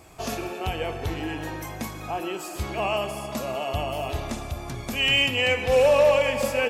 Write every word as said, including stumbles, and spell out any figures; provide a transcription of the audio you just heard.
Быль, а не сказка. Ты не бойся,